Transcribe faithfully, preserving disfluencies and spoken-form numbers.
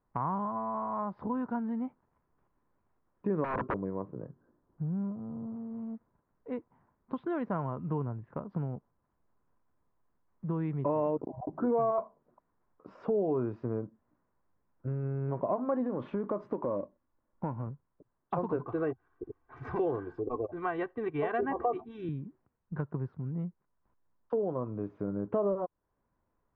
あー、そういう感じね。っていうのはあると思いますね。うーん。え、としのりさんはどうなんですか？その、どういう意味で？ああ、僕は、そうですね。うーん、なんかあんまりでも就活とか、はいはい。ちゃんとやってない。そうなんですよ。だから、まあやってんだけど、やらなくていい学部ですもんね。そうなんですよね。ただ、